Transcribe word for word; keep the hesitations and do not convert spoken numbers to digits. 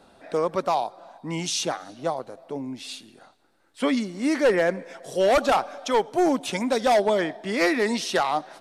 得不到你想要的东西啊。所以一个人活着就不停地要为别人想，